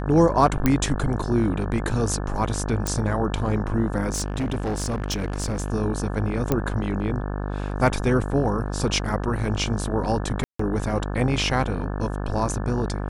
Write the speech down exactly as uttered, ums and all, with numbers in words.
Nor ought we to conclude, because Protestants in our time prove as dutiful subjects as those of any other communion, that therefore such apprehensions were altogether without any shadow of plausibility.